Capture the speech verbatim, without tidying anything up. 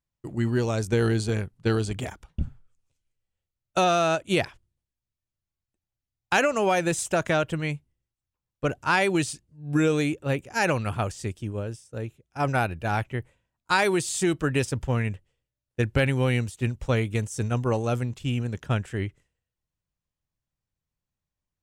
we realize there is a there is a gap. Uh, yeah. I don't know why this stuck out to me, but I was really, like, I don't know how sick he was. Like, I'm not a doctor. I was super disappointed that Benny Williams didn't play against the number eleven team in the country